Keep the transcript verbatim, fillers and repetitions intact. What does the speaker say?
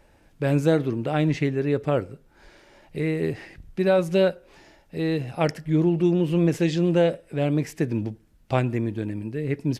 benzer durumda aynı şeyleri yapardı. Ee, biraz da e, artık yorulduğumuzun mesajını da vermek istedim bu pandemi döneminde. Hepimiz